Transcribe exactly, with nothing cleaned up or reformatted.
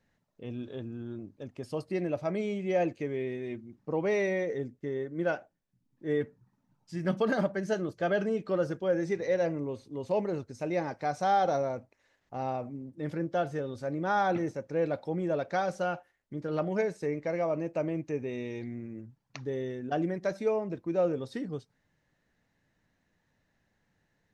el, el, el que sostiene la familia, el que eh, provee, el que, mira, eh, si nos ponemos a pensar en los cavernícolas, se puede decir, eran los, los hombres los que salían a cazar, a, a mm, enfrentarse a los animales, a traer la comida a la casa, mientras la mujer se encargaba netamente de, mm, de la alimentación, del cuidado de los hijos.